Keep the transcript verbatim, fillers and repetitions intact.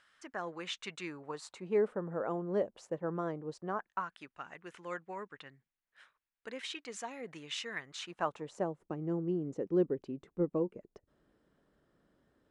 Isabel wished to do was to hear from her own lips that her mind was not occupied with Lord Warburton. But if she desired the assurance, she felt herself by no means at liberty to provoke it.